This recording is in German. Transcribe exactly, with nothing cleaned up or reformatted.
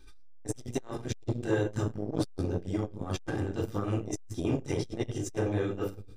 Es gibt ja auch bestimmte Tabus in der Biobranche. Eine davon ist Gentechnik. Jetzt haben wir